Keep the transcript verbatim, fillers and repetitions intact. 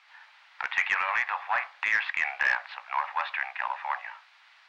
particularly the white deerskin dance of northwestern California.